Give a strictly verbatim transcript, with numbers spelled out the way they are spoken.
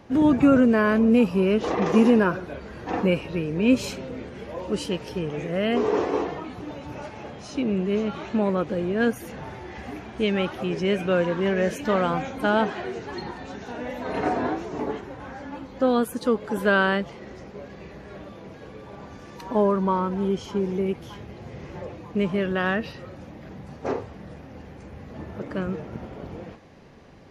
Bu görünen nehir Drina Nehri'ymiş. Bu şekilde. Şimdi moladayız. Yemek yiyeceğiz böyle bir restoranda. Doğası çok güzel. Orman, yeşillik, nehirler. Bakın.